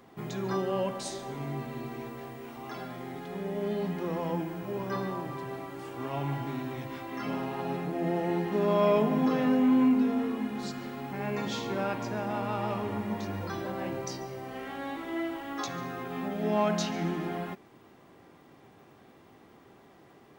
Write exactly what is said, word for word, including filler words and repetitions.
Daughter, hide all the world from me, bar all the windows and shut out the light. Do what you